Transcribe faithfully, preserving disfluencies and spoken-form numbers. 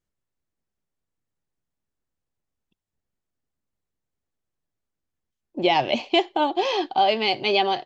Ya veo. Hoy me, me llamó.